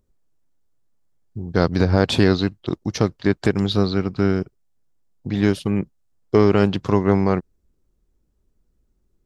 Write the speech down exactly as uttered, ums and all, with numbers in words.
Ya bir de her şey hazırdı. Uçak biletlerimiz hazırdı. Biliyorsun öğrenci programı var.